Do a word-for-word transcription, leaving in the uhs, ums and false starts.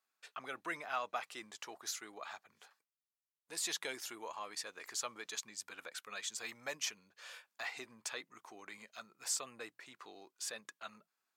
I'm going to bring Al back in to talk us through what happened. Let's just go through what Harvey said there, because some of it just needs a bit of explanation. So he mentioned a hidden tape recording and that the Sunday People sent an